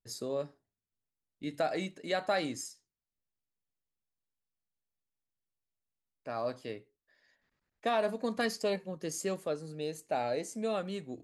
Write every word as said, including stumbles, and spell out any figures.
Pessoa. E, tá, e, e a Thaís? Tá, ok. Cara, eu vou contar a história que aconteceu faz uns meses. Tá, esse meu amigo,